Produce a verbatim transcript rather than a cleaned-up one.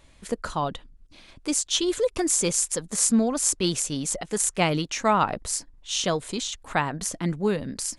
of the cod. This chiefly consists of the smaller species of the scaly tribes, shellfish, crabs, and worms.